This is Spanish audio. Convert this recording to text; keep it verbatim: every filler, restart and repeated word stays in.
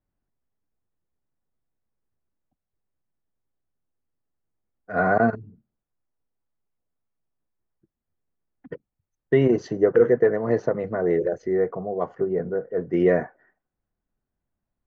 Ah, sí, sí, yo creo que tenemos esa misma vibra, así de cómo va fluyendo el día.